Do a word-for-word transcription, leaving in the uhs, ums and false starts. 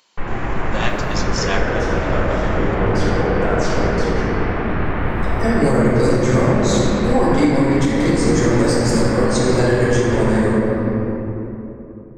That is exactly what happened. And you want to play the drums? Or do you want me to get some drum lessons that runs you with that energy all day?